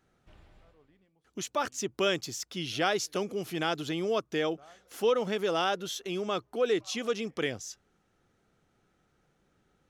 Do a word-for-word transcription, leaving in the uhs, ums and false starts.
Os participantes, que já estão confinados em um hotel, foram revelados em uma coletiva de imprensa.